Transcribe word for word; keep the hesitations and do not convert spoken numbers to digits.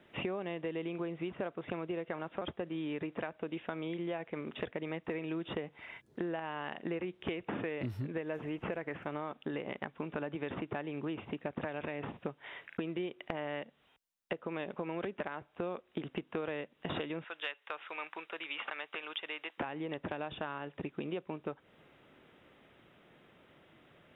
delle lingue in Svizzera possiamo dire che è una sorta di ritratto di famiglia che cerca di mettere in luce la, le ricchezze uh-huh. della Svizzera, che sono le, appunto la diversità linguistica tra il resto. Quindi eh, è come, come un ritratto, il pittore sceglie un soggetto, assume un punto di vista, mette in luce dei dettagli e ne tralascia altri, quindi appunto